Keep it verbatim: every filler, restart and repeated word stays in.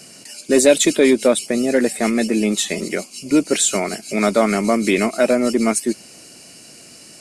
L'esercito aiutò a spegnere le fiamme dell'incendio. Due persone, una donna e un bambino, erano rimasti